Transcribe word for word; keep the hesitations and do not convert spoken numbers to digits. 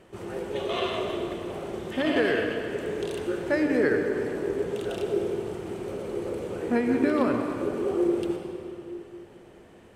Hey there. Hey there. How you doing?